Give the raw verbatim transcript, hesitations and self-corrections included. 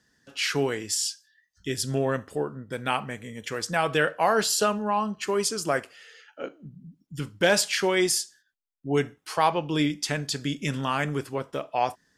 choice is more important than not making a choice. Now, there are some wrong choices, like uh, the best choice would probably tend to be in line with what the author